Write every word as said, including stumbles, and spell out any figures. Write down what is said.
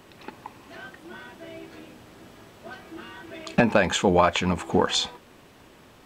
And thanks for watching, of course.